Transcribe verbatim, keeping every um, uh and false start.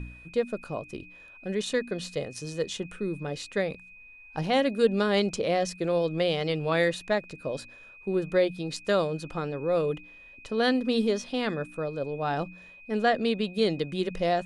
difficulty under circumstances that should prove my strength. I had a good mind to ask an old man in wire spectacles, who was breaking stones upon the road, to lend me his hammer for a little while, and let me begin to beat a path